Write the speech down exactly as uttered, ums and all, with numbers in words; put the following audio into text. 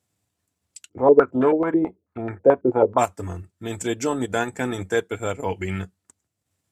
Robert Lowery interpreta Batman, mentre Johnny Duncan interpreta Robin.